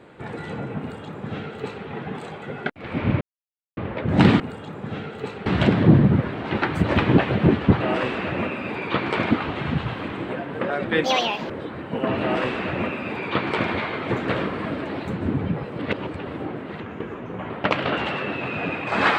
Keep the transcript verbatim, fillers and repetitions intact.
New Year.